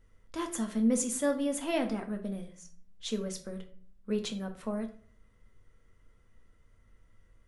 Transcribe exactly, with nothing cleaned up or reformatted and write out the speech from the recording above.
"That's off in Missy Sylvia's hair, dat ribbon is," she whispered, reaching up for it.